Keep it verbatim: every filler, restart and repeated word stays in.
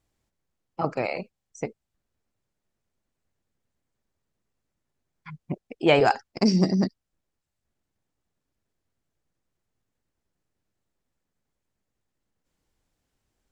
Ok, sí, y ahí va.